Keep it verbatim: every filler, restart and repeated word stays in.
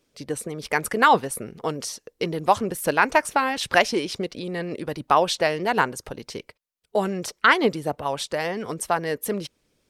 die das nämlich ganz genau wissen. Und in den Wochen bis zur Landtagswahl spreche ich mit ihnen über die Baustellen der Landespolitik. Und eine dieser Baustellen, und zwar eine ziemlich